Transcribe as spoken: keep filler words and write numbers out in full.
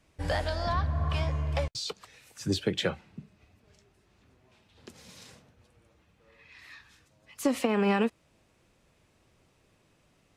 To this picture. It's a family on a